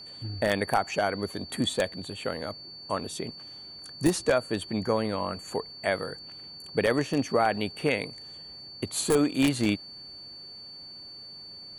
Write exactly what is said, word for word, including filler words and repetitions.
Mm. And the cop shot him within two seconds of showing up on the scene. This stuff has been going on forever. But ever since Rodney King, it's so easy